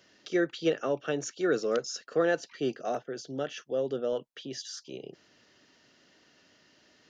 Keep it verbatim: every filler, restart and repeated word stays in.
European alpine ski resorts, Coronets Peak offers much well-developed piste skiing.